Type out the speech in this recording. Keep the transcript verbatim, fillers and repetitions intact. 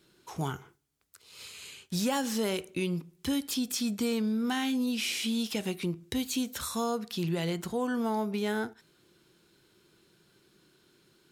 coin. Il y avait une petite idée magnifique avec une petite robe qui lui allait drôlement bien.